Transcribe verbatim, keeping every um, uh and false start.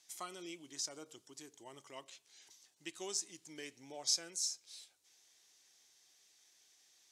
Finally, we decided to put it at one o'clock because it made more sense.